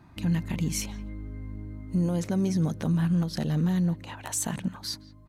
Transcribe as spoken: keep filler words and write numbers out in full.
que una caricia. No es lo mismo tomarnos de la mano que abrazarnos.